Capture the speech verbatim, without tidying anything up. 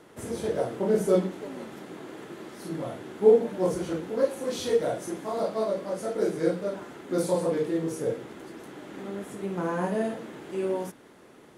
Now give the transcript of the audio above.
Você chegar, começando, Silmar, como você chegou? Como é que foi chegar? Você fala, fala, fala, se apresenta, o pessoal saber quem você é. Meu nome é Silimara, eu